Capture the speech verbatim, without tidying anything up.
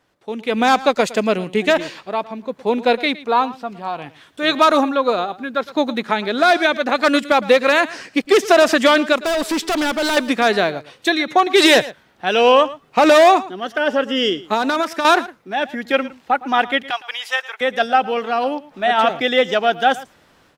Phone किया, मैं आपका कस्टमर हूं, ठीक है, और आप हमको फोन करके ये प्लान समझा रहे हैं। तो एक बार हम लोग अपने दर्शकों को दिखाएंगे लाइव, यहाँ पे धाका न्यूज पे आप देख रहे हैं कि किस तरह से ज्वाइन करता है, वो सिस्टम यहाँ पे लाइव दिखाया जाएगा। चलिए फोन कीजिए। हेलो हेलो, नमस्कार सर जी। हाँ नमस्कार, मैं फ्यूचर फक मार्केट कंपनी से दुर्गेश जल्ला बोल रहा हूँ। मैं अच्छा। आपके लिए जबरदस्त